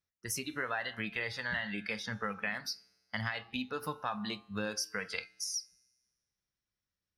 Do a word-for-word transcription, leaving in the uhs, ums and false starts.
The city provided recreational and educational programs and hired people for public works projects.